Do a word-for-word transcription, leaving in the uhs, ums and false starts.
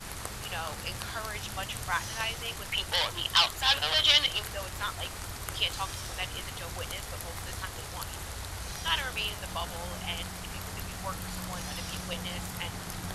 you know, encourage much fraternizing with people on the outside of religion, even though it's not like you can't talk to someone that isn't a witness, but most of the time they want you to kind of remain in the bubble, and if you, if you work for someone that if you witness and